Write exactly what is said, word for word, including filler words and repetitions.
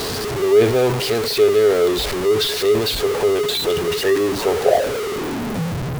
Nuevo Cancionero's most famous proponent was Mercedes Sosa.